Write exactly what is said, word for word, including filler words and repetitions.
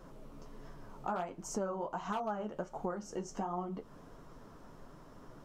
Alright, so a halide, of course, is found